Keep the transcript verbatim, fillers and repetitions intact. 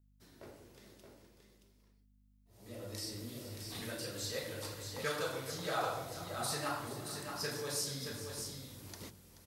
la décennie du vingtième siècle, qui ont abouti à un scénario, cette fois-ci, cette fois-ci